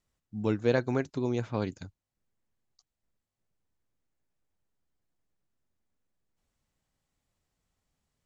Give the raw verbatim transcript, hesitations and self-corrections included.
Volver a comer tu comida favorita.